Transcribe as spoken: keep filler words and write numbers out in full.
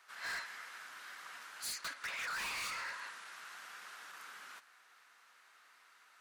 s'il te plaît, ouais.